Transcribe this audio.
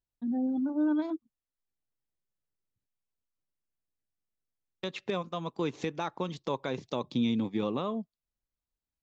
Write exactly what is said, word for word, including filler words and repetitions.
Deixa eu te perguntar uma coisa, você dá conta de tocar esse toquinho aí no violão?